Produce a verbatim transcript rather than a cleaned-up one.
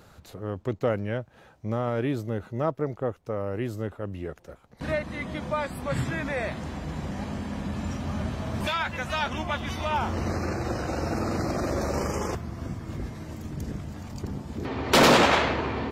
питання на різних напрямках та різних об'єктах. Третій екіпаж з машини! Так, казак, група пішла!